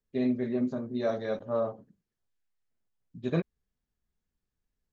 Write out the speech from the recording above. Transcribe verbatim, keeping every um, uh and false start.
Kane Williamson भी आ गया था। जितने